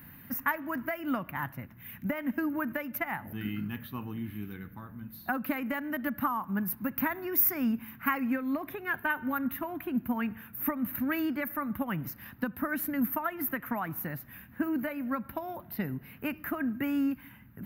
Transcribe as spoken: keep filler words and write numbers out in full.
How would they look at it? Then who would they tell? The next level, usually the departments. Okay, then the departments. But can you see how you're looking at that one talking point from three different points? The person who finds the crisis, who they report to. It could be